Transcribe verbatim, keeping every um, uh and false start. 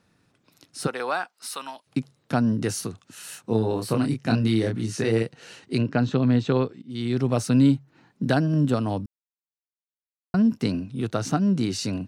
それはその一環です。その一環でやびせ印鑑証明書をゆるばすに男女の安定ゆたさんでしん